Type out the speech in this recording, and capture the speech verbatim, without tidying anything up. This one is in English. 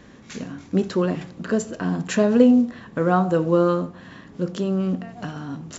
ya me too leh because uh travelling around the world looking uh